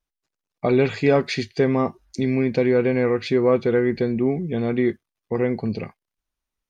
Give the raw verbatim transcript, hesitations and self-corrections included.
Alergiak sistema immunitarioaren erreakzio bat eragiten du janari horren kontra.